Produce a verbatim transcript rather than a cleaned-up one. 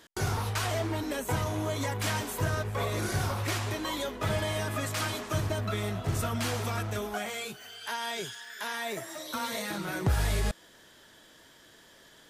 I am in the zone where you can't stop it. Hitting in your body, I feel straight for the bin. So move out the way. I, I, I am a rider.